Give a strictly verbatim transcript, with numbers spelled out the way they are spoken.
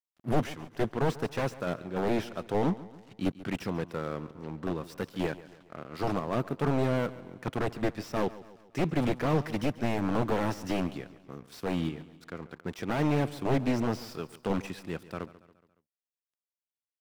В общем, ты просто часто говоришь о том, и причем это было в статье журнала, которым я, который я тебе писал, ты привлекал кредитные много раз деньги в свои, скажем так, начинания, в свой бизнес, в том числе в торговле.